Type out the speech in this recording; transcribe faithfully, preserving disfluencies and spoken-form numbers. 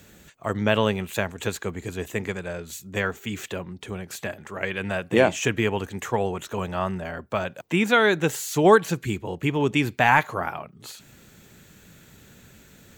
are meddling in San Francisco because they think of it as their fiefdom to an extent, right? And that they yeah. should be able to control what's going on there. But these are the sorts of people, people with these backgrounds,